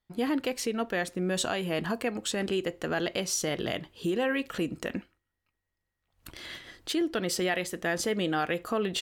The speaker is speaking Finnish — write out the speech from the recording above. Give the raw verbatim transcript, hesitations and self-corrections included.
Ja hän keksi nopeasti myös aiheen hakemukseen liitettävälle esseelleen Hillary Clinton. Chiltonissa järjestetään seminaari College